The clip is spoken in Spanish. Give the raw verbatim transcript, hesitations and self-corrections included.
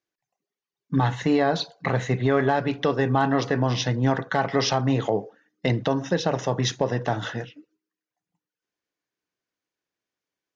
Macías recibió el hábito de manos de monseñor Carlos Amigo, entonces arzobispo de Tánger.